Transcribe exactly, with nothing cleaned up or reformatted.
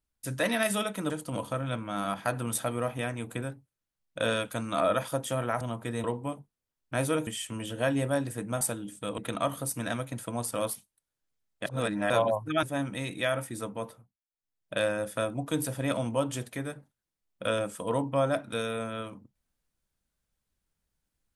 صدقني انا عايز اقول لك ان شفت مؤخرا لما حد من اصحابي راح يعني وكده. آه كان راح خد شهر العسل وكده اوروبا. انا عايز اقول لك مش مش غاليه بقى اللي في دماغك، مثلا في يمكن ارخص من اماكن في مصر اصلا. يعني بس اه. طبعا فاهم ايه يعرف يظبطها. آه فممكن سفريه اون بادجت كده. آه في اوروبا لا ده